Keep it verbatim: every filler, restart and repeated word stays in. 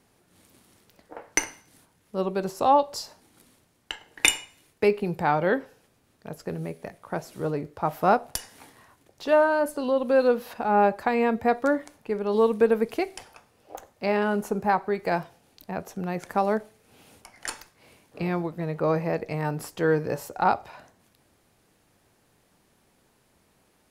A little bit of salt, baking powder. That's going to make that crust really puff up. Just a little bit of uh, cayenne pepper, give it a little bit of a kick, and some paprika, add some nice color. And we're going to go ahead and stir this up.